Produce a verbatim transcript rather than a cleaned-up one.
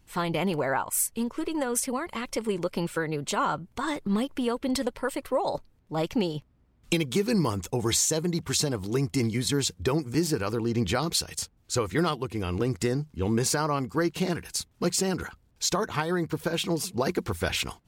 Find anywhere else, including those who aren't actively looking for a new job, but might be open to the perfect role, like me. In a given month, over seventy percent of LinkedIn users don't visit other leading job sites. So if you're not looking on LinkedIn, you'll miss out on great candidates, like Sandra. Start hiring professionals like a professional.